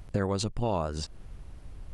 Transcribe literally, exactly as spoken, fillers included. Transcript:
There was a pause.